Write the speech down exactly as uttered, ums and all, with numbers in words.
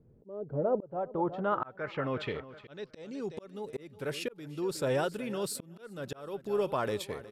ઘણા બધા ટોચના આકર્ષણો છે અને તેની ઉપરનું એક દ્રશ્ય બિંદુ સહ્યાદ્રીનો સુંદર નજારો પૂરો પાડે છે.